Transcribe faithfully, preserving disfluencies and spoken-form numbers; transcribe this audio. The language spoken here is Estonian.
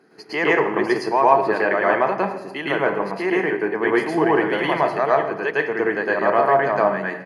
keerukam lihtsalt vaatluse järgi aimata, sest pilved on maskeeritud ja võiks uurida viimaseid rattadetektorite ja radarite andmeid.